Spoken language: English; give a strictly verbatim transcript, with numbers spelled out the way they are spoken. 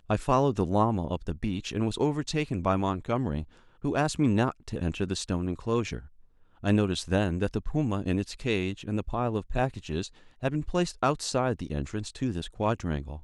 I followed the llama up the beach and was overtaken by Montgomery, who asked me not to enter the stone enclosure. I noticed then that the puma in its cage and the pile of packages had been placed outside the entrance to this quadrangle.